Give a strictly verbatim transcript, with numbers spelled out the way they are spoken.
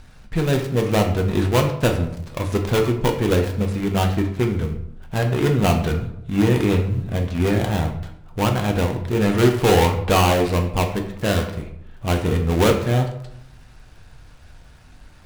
Population of London is one-seventh of the total population of the United Kingdom, and in London, year in and year out, one adult in every four dies on public charity, either in the workhouse,